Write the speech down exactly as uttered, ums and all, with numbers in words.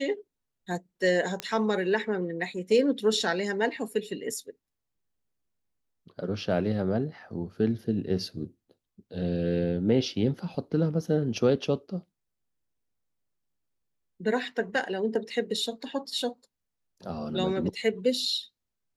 هت... هتحمر اللحمة من الناحيتين وترش عليها ملح وفلفل اسود. ارش عليها ملح وفلفل اسود. آه ماشي، ينفع احط لها مثلا شوية شطة؟ براحتك بقى، لو انت بتحب الشطة حط شطة، اه انا لو ما بجيب. بتحبش